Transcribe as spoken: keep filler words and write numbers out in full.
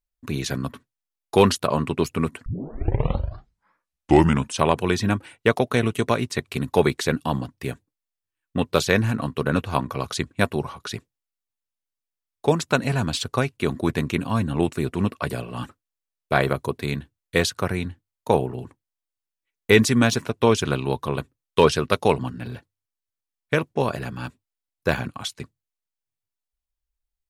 piisannut. Konsta on tutustunut, toiminut salapoliisina ja kokeillut jopa itsekin koviksen ammattia. Mutta sen hän on todennut hankalaksi ja turhaksi. Konstan elämässä kaikki on kuitenkin aina lutviutunut ajallaan. Päiväkotiin, eskariin, kouluun. Ensimmäiseltä toiselle luokalle, toiselta kolmannelle. Helppoa elämää, tähän asti.